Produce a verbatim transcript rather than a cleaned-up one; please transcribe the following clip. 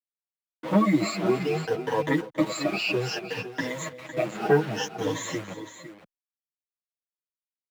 Who is winning the public perception's campaigns of homelessness?